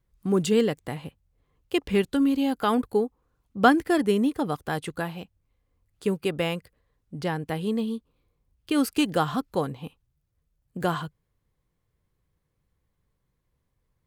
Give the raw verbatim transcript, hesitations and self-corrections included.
مجھے لگتا ہے کہ پھر تو میرے اکاؤنٹ کو بند کر دینے کا وقت آ چکا ہے کیونکہ بینک جانتا ہی نہیں کہ اس کے گاہک کون ہیں۔ (گاہک)